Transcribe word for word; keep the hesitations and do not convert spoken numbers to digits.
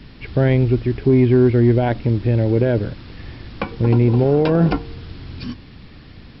springs with your tweezers or your vacuum pen or whatever. When you need more,